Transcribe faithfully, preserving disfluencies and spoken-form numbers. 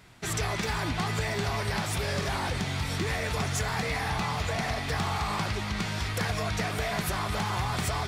Skogen av villornas murar i vårt Sverige har vi död. Det är vårt gemensamma